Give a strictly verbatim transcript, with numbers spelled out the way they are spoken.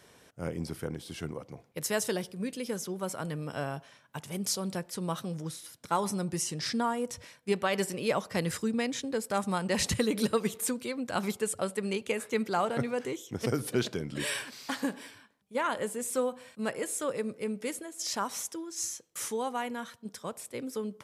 Insofern ist es schon in Ordnung. Jetzt wäre es vielleicht gemütlicher, sowas an einem äh, Adventssonntag zu machen, wo es draußen ein bisschen schneit. Wir beide sind eh auch keine Frühmenschen, das darf man an der Stelle, glaube ich, zugeben. Darf ich das aus dem Nähkästchen plaudern über dich? Selbstverständlich. Ja, es ist so, man ist so im, im Business, schaffst du es vor Weihnachten trotzdem so ein